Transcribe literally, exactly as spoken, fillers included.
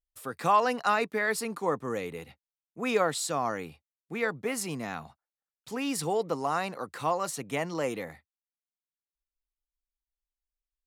for calling iParis Incorporated. We are sorry. We are busy now. Please hold the line or call us again later.